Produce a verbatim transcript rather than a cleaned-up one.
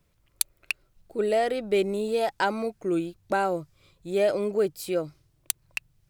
Kuleri beni ye amuk lui kpao ye ngwecio.